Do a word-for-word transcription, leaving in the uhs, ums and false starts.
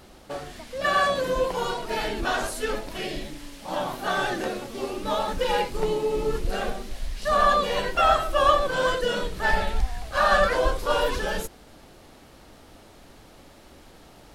L'amour auquel m'a surpris, enfin le goût m'en dégoûte. J'en ai pas forme de près, à l'autre je sais.